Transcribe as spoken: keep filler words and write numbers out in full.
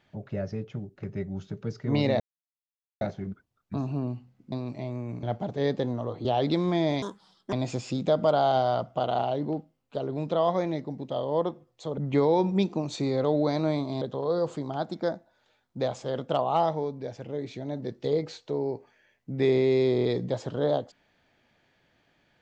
o qué has hecho que te guste, pues que vos Mira, digas, "Ah, soy bueno en esto". ujú, en, en la parte de tecnología, alguien me, me necesita para, para algo, que algún trabajo en el computador. Sobre, yo me considero bueno en, en sobre todo de ofimática, de hacer trabajos, de hacer revisiones de texto, de, de hacer redacción